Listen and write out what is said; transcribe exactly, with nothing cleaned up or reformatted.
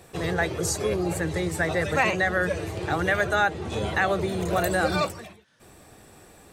And like with schools and things like that, but right. you never, I never thought I would be one of them.